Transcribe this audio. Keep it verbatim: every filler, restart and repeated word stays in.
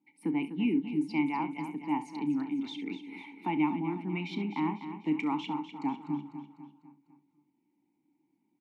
so that you can stand out as the best in your industry. Find out more information at the draw shop dot com.